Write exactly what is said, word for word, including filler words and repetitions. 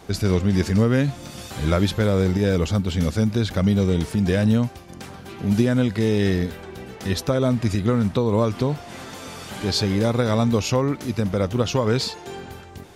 Este dos mil diecinueve, en la víspera del Día de los Santos Inocentes, camino del fin de año, un día en el que está el anticiclón en todo lo alto, que seguirá regalando sol y temperaturas suaves,